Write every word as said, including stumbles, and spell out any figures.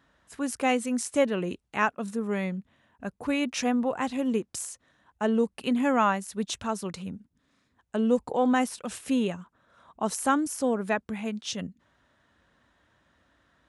was gazing steadily out of the room, a queer tremble at her lips, a look in her eyes which puzzled him, a look almost of fear, of some sort of apprehension.